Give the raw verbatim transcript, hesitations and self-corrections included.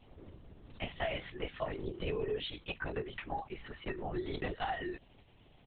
S A S défend une idéologie économiquement et socialement libérale.